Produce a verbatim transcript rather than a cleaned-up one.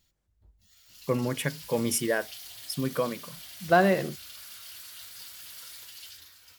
con mucha comicidad. Es muy cómico. Dale.